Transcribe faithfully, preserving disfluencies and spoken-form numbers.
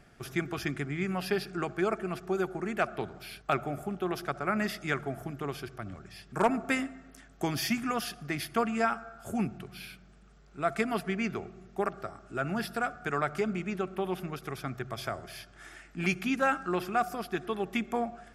Los tiempos en que vivimos es lo peor que nos puede ocurrir a todos, al conjunto de los catalanes y al conjunto de los españoles. Rompe con siglos de historia juntos, la que hemos vivido, corta, la nuestra, pero la que han vivido todos nuestros antepasados. Liquida los lazos de todo tipo